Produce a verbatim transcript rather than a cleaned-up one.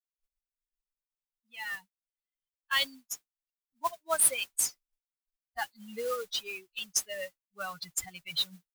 Yeah. And what was it that lured you into the world of television?